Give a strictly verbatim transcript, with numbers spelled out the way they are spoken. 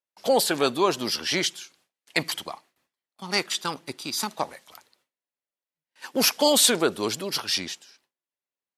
conservadores dos registros em Portugal. Qual é a questão aqui? Sabe qual é, claro? Os conservadores dos registros